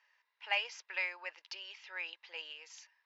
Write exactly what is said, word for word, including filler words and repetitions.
Place blue with D three, please.